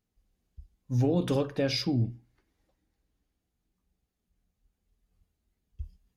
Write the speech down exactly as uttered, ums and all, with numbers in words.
Wo drückt der Schuh?